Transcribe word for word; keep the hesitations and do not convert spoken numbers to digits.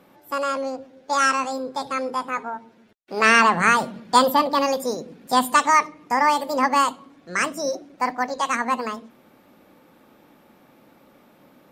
সানা আমি পেয়ারের ইন্তেকাম দেখাবো। না রে ভাই টেনশন কেন লিছি, চেষ্টা কর, তোরও একদিন হবে। মানছি তোর কোটি টাকা হবে নাই,